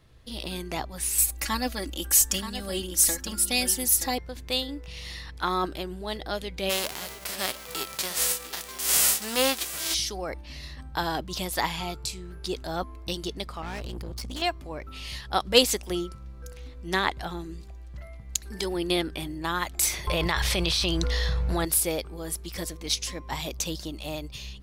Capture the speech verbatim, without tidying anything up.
and that was kind of an extenuating circumstances type of thing. Um, and one other day I cut it just a smidge short uh, because I had to get up and get in the car and go to the airport. Uh, basically, not um, doing them and not and not finishing one set was because of this trip I had taken, and